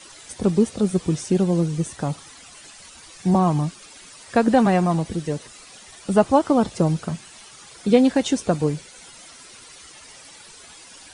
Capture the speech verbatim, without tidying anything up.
быстро запульсировало в висках. «Мама! Когда моя мама придет?» Заплакал Артемка. «Я не хочу с тобой».